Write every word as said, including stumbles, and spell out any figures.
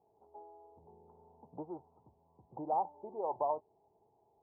This is the last video about